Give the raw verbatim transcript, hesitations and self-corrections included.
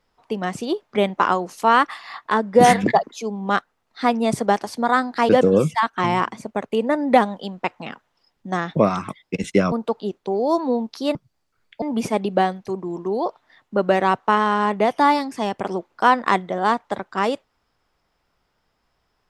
optimasi brand Pak Aufa agar nggak cuma hanya sebatas merangkai, gak bisa kayak seperti nendang impact-nya. Nah, wah, okay, siap. Untuk itu mungkin bisa dibantu dulu. Beberapa data yang saya perlukan adalah terkait